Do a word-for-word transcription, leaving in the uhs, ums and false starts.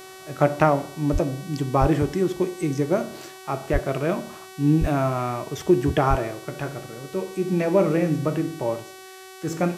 इकट्ठा, मतलब जो बारिश होती है उसको एक जगह आप क्या कर रहे हो, आ, उसको जुटा रहे हो, इकट्ठा कर रहे हो। तो it never rains but it pores, तो इसका